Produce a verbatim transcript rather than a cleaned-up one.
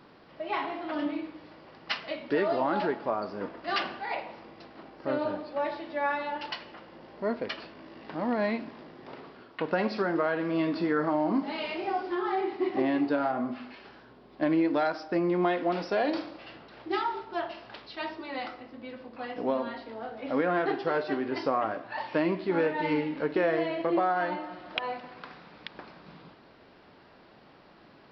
But yeah, here's the laundry. It's big so laundry well. closet. No, it's great. Perfect. So wash your dryer. Perfect. All right. Well, thanks for inviting me into your home. Hey, any old time. And um, any last thing you might want to say? No, but trust me that it's a beautiful place. Well, and actually love it. We don't have to trust you. We just saw it. Thank you, Vicki. Right. Okay. Bye-bye.